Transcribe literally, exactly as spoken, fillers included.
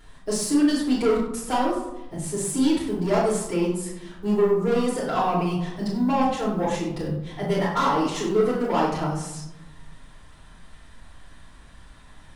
As soon as we go south and secede from the other states, we will raise an army and march on Washington, and then I shall live in the White House.